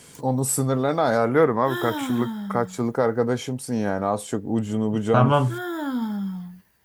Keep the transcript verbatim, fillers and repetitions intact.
Onun sınırlarını ayarlıyorum abi. Kaç yıllık Ha. kaç yıllık arkadaşımsın yani. Az çok ucunu bucağını Tamam. Ha.